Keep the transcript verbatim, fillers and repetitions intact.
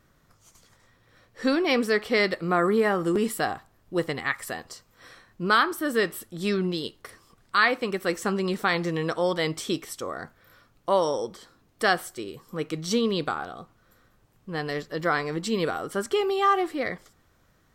Who names their kid Maria Luisa with an accent? Mom says it's unique. I think it's like something you find in an old antique store. Old, dusty, like a genie bottle. And then there's a drawing of a genie bottle that says, "Get me out of here."